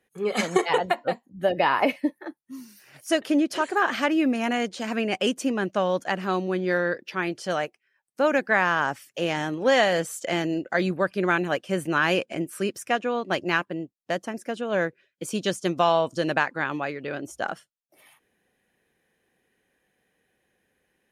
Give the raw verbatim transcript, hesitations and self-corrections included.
and dad, the, the guy. So can you talk about how do you manage having an eighteen month old at home when you're trying to like photograph and list, and are you working around like his night and sleep schedule, like nap and bedtime schedule, or is he just involved in the background while you're doing stuff?